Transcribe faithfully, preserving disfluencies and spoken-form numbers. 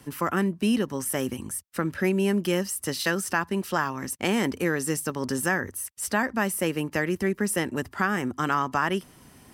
for unbeatable savings. From premium gifts to show-stopping flowers and irresistible desserts, start by saving thirty-three percent with Prime on all body